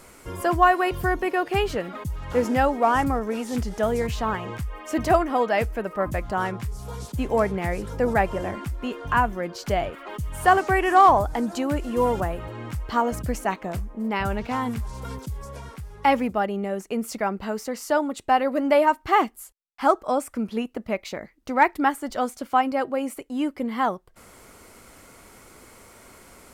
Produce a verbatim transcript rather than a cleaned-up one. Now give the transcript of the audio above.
So why wait for a big occasion? There's no rhyme or reason to dull your shine, so don't hold out for the perfect time. The ordinary, the regular, the average day. Celebrate it all and do it your way. Palace Prosecco, now in a can. Everybody knows Instagram posts are so much better when they have pets. Help us complete the picture. Direct message us to find out ways that you can help.